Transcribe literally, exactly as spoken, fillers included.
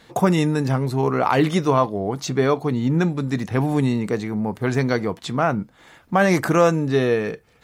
에어컨이 있는 장소를 알기도 하고 집에 에어컨이 있는 분들이 대부분이니까 지금 뭐 별 생각이 없지만 만약에 그런 이제